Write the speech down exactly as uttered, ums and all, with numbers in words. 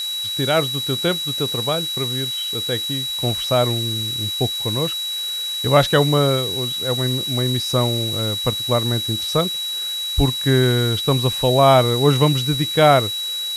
tirares do teu tempo, do teu trabalho, para vires até aqui conversar um, um pouco connosco. Eu acho que é uma, é uma, uma emissão uh, particularmente interessante, porque estamos a falar, hoje vamos dedicar